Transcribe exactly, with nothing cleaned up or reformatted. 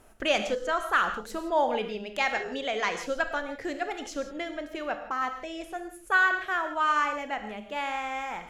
เปลี่ยนชุดเจ้าสาวทุกชั่วโมงเลยดีไหมแกแบบมีหลายๆชุดแบบตอนกลางคืนก็เป็นอีกชุดนึงเป็นฟิลแบบปาร์ตี้สั้นๆฮาวายอะไรแบบเนี้ยแก